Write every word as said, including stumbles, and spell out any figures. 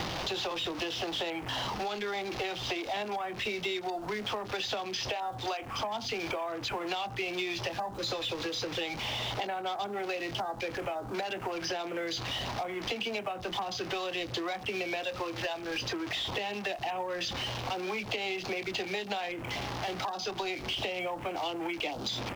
to social distancing, wondering if the N Y P D will repurpose some staff like crossing guards who are not being used to help with social distancing. And on an unrelated topic about medical examiners, are you thinking about the possibility of directing the medical examiners to extend the hours on weekdays, maybe to midnight, and possibly staying open on weekends?